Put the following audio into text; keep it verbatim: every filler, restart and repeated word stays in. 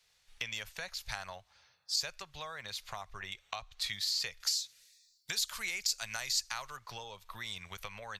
In the Effects panel, set the blurriness property up to six. This creates a nice outer glow of green with a more